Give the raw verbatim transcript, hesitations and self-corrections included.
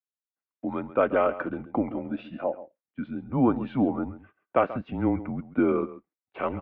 我们大家可能共同的喜好，就是如果你是我们大师轻松读的强